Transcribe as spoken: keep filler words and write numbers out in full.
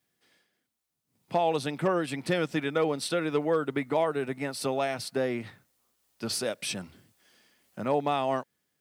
Paul is encouraging Timothy to know and study the Word to be guarded against the last day deception. And oh my, aren't